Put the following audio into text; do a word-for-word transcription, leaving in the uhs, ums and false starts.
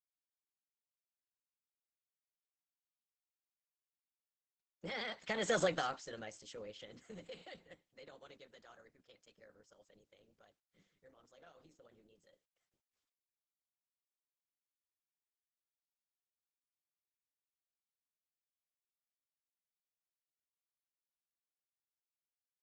It kind of sounds like the opposite of my situation. They don't want to give the daughter who can't take care of herself anything, but your mom's like, oh, he's the one who needs it.